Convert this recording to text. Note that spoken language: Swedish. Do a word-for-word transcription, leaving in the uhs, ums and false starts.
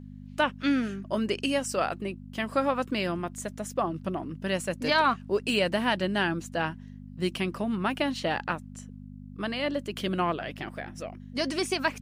Mm. Om det är så att ni kanske har varit med om att sätta span på någon på det sättet. Ja. Och är det här det närmsta vi kan komma kanske att man är lite kriminalare kanske. Så. Ja, du vill se vakt